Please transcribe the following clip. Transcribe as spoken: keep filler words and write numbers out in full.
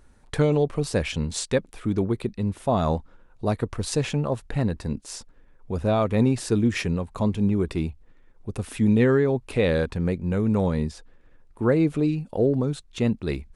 Eternal procession stepped through the wicket in file like a procession of penitents, without any solution of continuity, with a funereal care to make no noise, gravely, almost gently,